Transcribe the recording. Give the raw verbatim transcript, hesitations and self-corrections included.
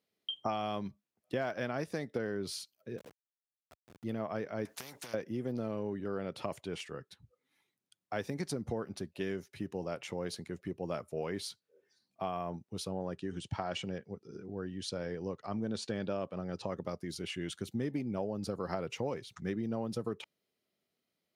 Um, yeah, and I think there's, you know, I, I think that even though you're in a tough district, I think it's important to give people that choice and give people that voice. Um, with someone like you who's passionate, where you say, look, I'm going to stand up and I'm going to talk about these issues, because maybe no one's ever had a choice. Maybe no one's ever t-